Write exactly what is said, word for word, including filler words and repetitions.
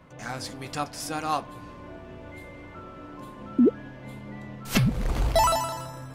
Yeah, it's gonna be tough to set up.